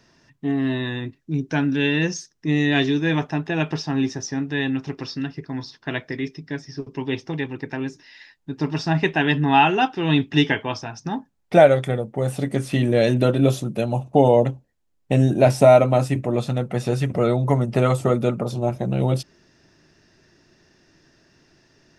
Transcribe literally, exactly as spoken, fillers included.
Eh, y tal vez que ayude bastante a la personalización de nuestro personaje, como sus características y su propia historia, porque tal vez nuestro personaje tal vez no habla, pero implica cosas, ¿no? Claro, claro, puede ser que sí, le- el Dory lo soltemos por el- las armas y por los N P Cs y por algún comentario suelto del personaje, ¿no? Igual